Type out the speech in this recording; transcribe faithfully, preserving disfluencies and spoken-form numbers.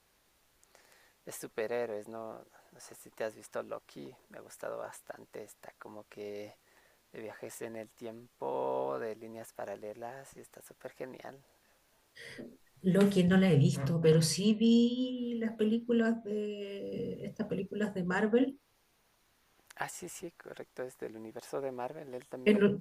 de superhéroes, ¿no? No sé si te has visto Loki, me ha gustado bastante, está como que de viajes en el tiempo, de líneas paralelas y está súper genial. Loki no la he visto, pero sí vi las películas de estas películas de Marvel. Ah, sí, sí, correcto, es del universo de Marvel, él también. En,